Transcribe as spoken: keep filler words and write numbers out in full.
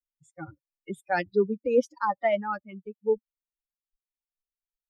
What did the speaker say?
इसका इसका जो भी टेस्ट आता है ना ऑथेंटिक, वो